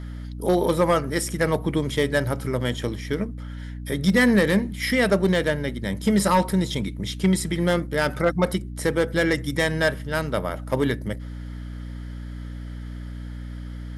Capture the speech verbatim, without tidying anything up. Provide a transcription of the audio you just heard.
O, o zaman eskiden okuduğum şeyden hatırlamaya çalışıyorum. E, gidenlerin şu ya da bu nedenle giden. Kimisi altın için gitmiş. Kimisi bilmem yani pragmatik sebeplerle gidenler falan da var. Kabul etmek